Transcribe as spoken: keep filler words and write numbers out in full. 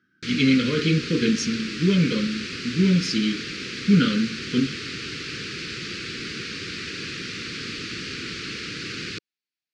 die in den heutigen Provinzen Guangdong, Guangxi, Hunan und